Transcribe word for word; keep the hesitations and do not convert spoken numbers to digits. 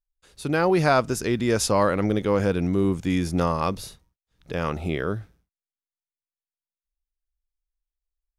So now we have this A D S R, and I'm going to go ahead and move these knobs down here.